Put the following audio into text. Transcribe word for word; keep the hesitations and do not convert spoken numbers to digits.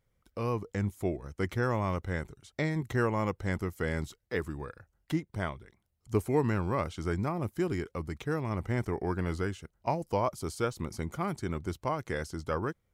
of and for the Carolina Panthers and Carolina Panther fans everywhere. Keep pounding. The Four-Man Rush is a non-affiliate of the Carolina Panther organization. All thoughts, assessments, and content of this podcast is direct